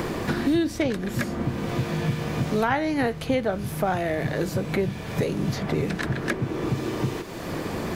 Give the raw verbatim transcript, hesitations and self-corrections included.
Who sings? Lighting a kid on fire is a good thing to do.